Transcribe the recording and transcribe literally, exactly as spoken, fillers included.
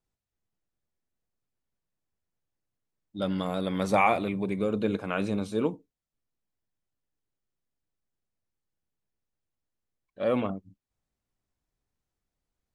لما لما زعق للبودي جارد اللي كان عايز ينزله. ايوه ما